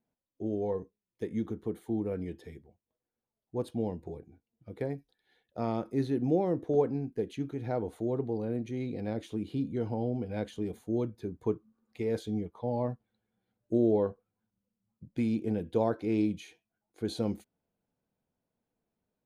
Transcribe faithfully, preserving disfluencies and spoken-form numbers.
or that you could put food on your table? What's more important? Okay. Uh, is it more important that you could have affordable energy and actually heat your home and actually afford to put gas in your car, or be in a dark age for some